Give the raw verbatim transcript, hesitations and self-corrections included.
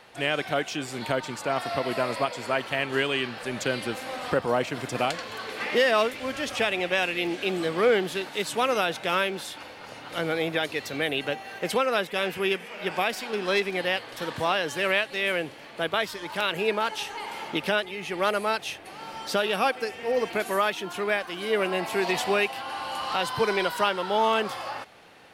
Now the coaches and coaching staff have probably done as much as they can, really, in, in terms of preparation for today. Yeah, we were just chatting about it in, in the rooms. It, it's one of those games, and you don't get to many, but it's one of those games where you're, you're basically leaving it out to the players. They're out there and they basically can't hear much. You can't use your runner much. So you hope that all the preparation throughout the year and then through this week has put them in a frame of mind